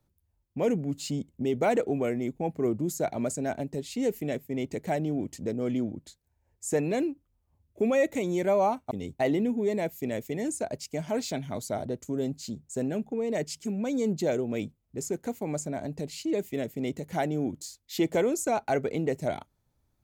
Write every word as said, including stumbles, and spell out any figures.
Marubuci, mai ba da umarni kuma furodusa a masana'antar shirya fina-finai ta Kannywood da Nollywood. Sannan kuma yakan yi rawa a fina-finai. Ali Nuhu yana fina-finansa a cikin harshen Hausa da Turanci, sannan kuma yana cikin manyan jarumai da suka kafa masana'antar shirya fina-finai ta Kannywood. Shekarunsa arba'in da tara.